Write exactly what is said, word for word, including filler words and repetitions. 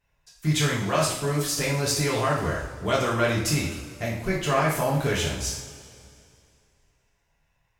Featuring rust-proof stainless steel hardware, weather-ready teak, and quick-dry foam cushions.